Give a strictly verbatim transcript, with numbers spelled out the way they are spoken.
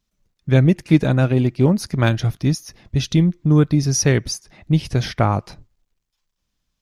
Wer Mitglied einer Religionsgemeinschaft ist, bestimmt nur diese selbst, nicht der Staat.